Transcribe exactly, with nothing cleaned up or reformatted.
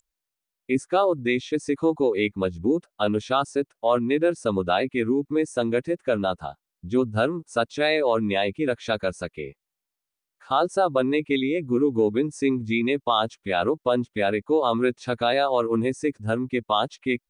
इसका उद्देश्य सिखों को एक मजबूत, अनुशासित और निडर समुदाय के रूप में संगठित करना था, जो धर्म, सच्चाई और न्याय की रक्षा कर सके। खालसा बनने के लिए गुरु गोबिंद सिंह जी ने पांच प्यारों पंच प्यारे को अमृत छकाया और उन्हें सिख धर्म के पांच के